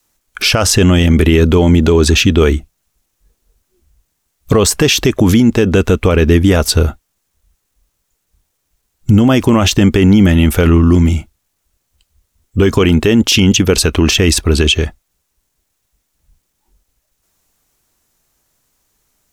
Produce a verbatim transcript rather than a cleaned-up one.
șase noiembrie două mii douăzeci și doi. Rostește cuvinte dătătoare de viață. Nu mai cunoaștem pe nimeni în felul lumii. doi Corinteni cinci, versetul șaisprezece.